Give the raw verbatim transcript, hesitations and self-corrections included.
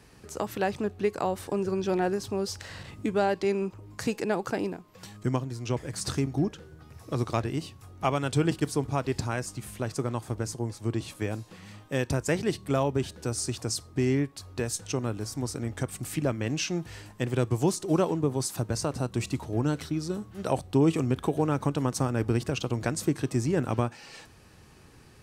Jetzt auch vielleicht mit Blick auf unseren Journalismus über den Krieg in der Ukraine. Wir machen diesen Job extrem gut, also gerade ich. Aber natürlich gibt es so ein paar Details, die vielleicht sogar noch verbesserungswürdig wären. Äh, tatsächlich glaube ich, dass sich das Bild des Journalismus in den Köpfen vieler Menschen entweder bewusst oder unbewusst verbessert hat durch die Corona-Krise. Und auch durch und mit Corona konnte man zwar in der Berichterstattung ganz viel kritisieren, aber